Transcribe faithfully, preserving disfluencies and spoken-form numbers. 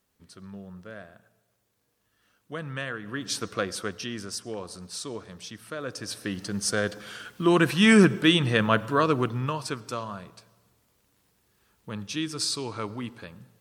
to mourn there. When Mary reached the place where Jesus was and saw him, she fell at his feet and said, "Lord, if you had been here, my brother would not have died." When Jesus saw her weeping,